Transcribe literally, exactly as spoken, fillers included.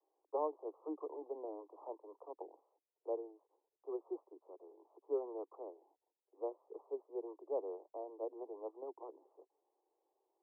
Dogs have frequently been known to hunt in couples, that is, to assist each other in securing their prey, thus associating together and admitting of no partnership.